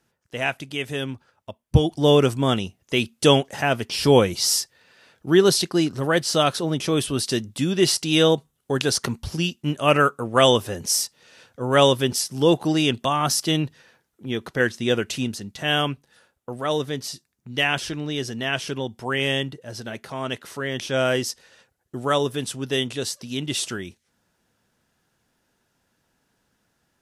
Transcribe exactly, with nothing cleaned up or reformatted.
They have to give him a boatload of money. They don't have a choice. Realistically, the Red Sox' only choice was to do this deal or just complete and utter irrelevance. Irrelevance locally in Boston, you know, compared to the other teams in town. Irrelevance nationally as a national brand, as an iconic franchise. Irrelevance within just the industry.